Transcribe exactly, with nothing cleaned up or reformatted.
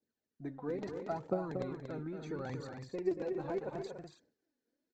The greatest authority on meteorites stated that the height of